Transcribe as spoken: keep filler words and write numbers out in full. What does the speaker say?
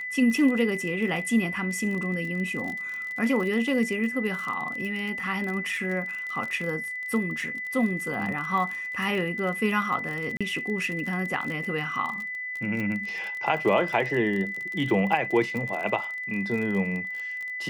庆庆祝这个节日来纪念他们心目中的英雄。而且我觉得这个节日特别好，因为它还能吃好吃的粽子粽子，然后它还有一个非常好的历史故事，你刚才讲的也特别好。嗯，它主要还是一种爱国情怀吧，嗯，就那种